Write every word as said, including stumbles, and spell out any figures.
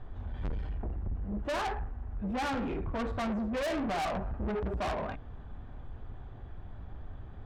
That value corresponds very well with the following.